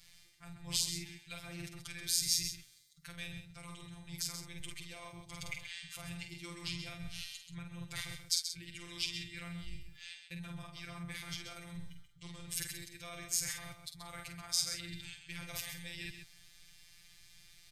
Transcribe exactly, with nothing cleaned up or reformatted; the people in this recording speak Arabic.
عن مرسي لغاية انقلاب السيسي كمان تردد انهم يكسروا بين تركيا وقطر، فإن ايديولوجيا من تحت الايديولوجيا الإيرانية، إنما إيران بحاجة لهم ضمن فكرة إدارة ساحات معركة مع إسرائيل بهدف حماية